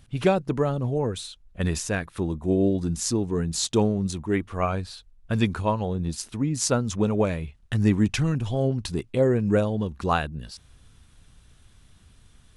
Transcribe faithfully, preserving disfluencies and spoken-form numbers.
He got the brown horse, and his sack full of gold and silver and stones of great price. And then Conall and his three sons went away, and they returned home to the Erin realm of gladness.